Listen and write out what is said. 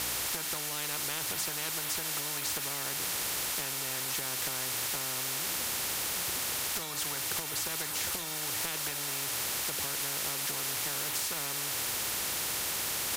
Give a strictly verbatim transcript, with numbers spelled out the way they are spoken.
got the lineup: Matheson, Edmondson, goalie Savard, and then Jackeye um, goes with Kovacevic, who had been the, the partner of Jordan Harris. Um,